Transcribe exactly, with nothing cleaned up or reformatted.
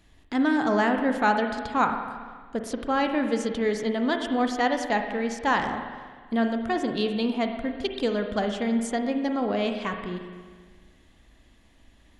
Emma allowed her father to talk, but supplied her visitors in a much more satisfactory style, and on the present evening had particular pleasure in sending them away happy.